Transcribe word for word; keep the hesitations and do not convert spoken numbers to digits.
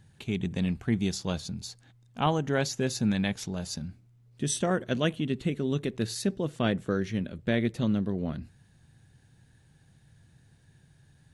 than in previous lessons. I'll address this in the next lesson. To start, I'd like you to take a look at the simplified version of Bagatelle number one.